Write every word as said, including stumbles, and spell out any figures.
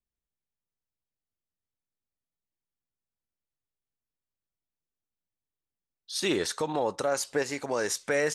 Sí, es como otra especie como de especie